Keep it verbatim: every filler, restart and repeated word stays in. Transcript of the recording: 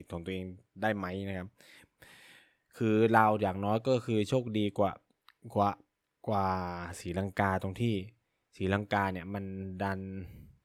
ของตัวเองได้ไหมนะครับคือเราอย่างน้อยก็คือโชคดีกว่ากว่ากว่าศรีลังกาตรงที่ศรีลังกาเนี่ยมันดัน